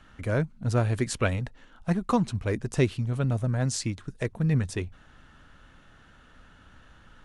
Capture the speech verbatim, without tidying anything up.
ago, as I have explained, I could contemplate the taking of another man's seat with equanimity.